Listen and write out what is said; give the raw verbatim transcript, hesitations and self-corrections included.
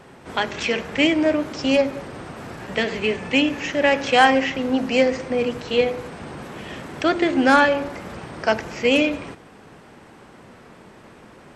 От черты на руке до звезды в широчайшей небесной реке тот и знает, как цель